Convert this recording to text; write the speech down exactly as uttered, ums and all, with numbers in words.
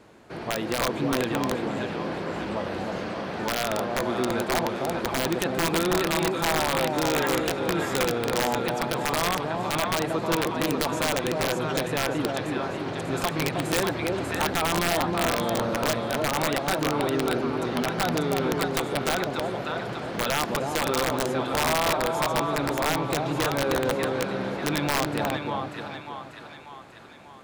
Ouais, il verra aucune mise à virer. Voilà, pas vous devez attendre. On a du quatre point deux, un écran de quatre pouces en quatre cent quatre-vingts, un appareil photo ligne dorsale avec la accélérative de cent mégapixels. Apparemment, euh, apparemment il n'y a pas de, on n'a pas de capteur frontal. Voilà, un processeur de Adreno zéro trois, cinq cent douze mémo RAM, quatre giga de mémoire interne.